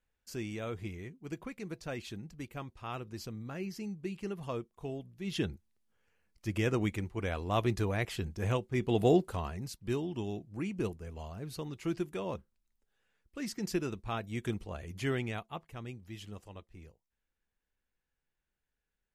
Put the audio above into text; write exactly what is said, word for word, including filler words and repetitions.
C E O here with a quick invitation to become part of this amazing beacon of hope called Vision. Together we can put our love into action to help people of all kinds build or rebuild their lives on the truth of God. Please consider the part you can play during our upcoming Vision-a-thon appeal.